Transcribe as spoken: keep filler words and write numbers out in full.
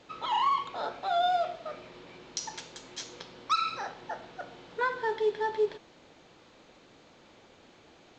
My puppy, puppy, puppy.